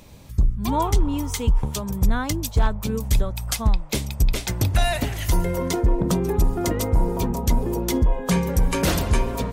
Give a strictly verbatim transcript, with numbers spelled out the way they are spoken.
More music from nine jagroove dot com. Hey.